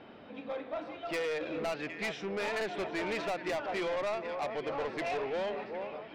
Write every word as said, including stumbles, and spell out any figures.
και να ζητήσουμε έστω την ίστατη αυτή ώρα από τον Πρωθυπουργό